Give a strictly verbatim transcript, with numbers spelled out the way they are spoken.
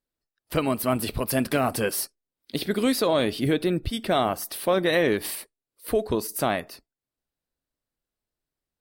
fünfundzwanzig Prozent gratis. Ich begrüße euch, ihr hört den P-Cast, Folge elf, Fokuszeit.